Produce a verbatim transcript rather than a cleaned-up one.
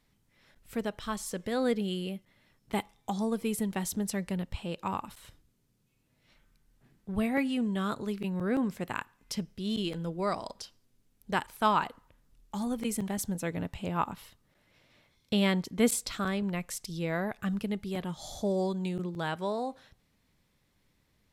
for the possibility that all of these investments are going to pay off? Where are you not leaving room for that to be in the world? That thought, all of these investments are going to pay off. And this time next year, I'm going to be at a whole new level